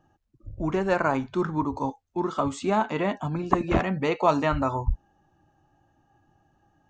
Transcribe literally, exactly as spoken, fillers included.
Urederra iturburuko ur-jauzia ere amildegiaren beheko aldean dago.